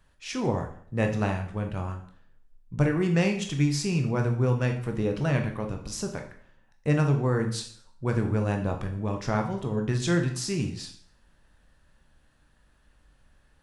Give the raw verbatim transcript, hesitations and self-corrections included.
"Sure," Ned Land went on, "but it remains to be seen whether we'll make for the Atlantic or the Pacific. In other words, whether we'll end up in well-traveled or deserted seas."